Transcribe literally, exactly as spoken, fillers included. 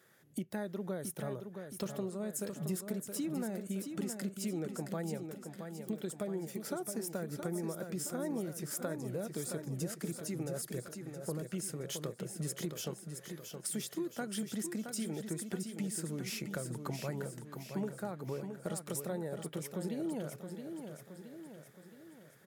И та, и другая и сторона. Та, и другая то, сторона. Что называется то, что дескриптивная и прескриптивная компоненты. Ну, то есть помимо фиксации стадий, помимо описания этих стадий, да, то есть это дескриптивный аспект, он описывает что-то, description. Существует также и прескриптивный, то есть предписывающий как бы компонент. Мы как бы, распространяя эту точку зрения,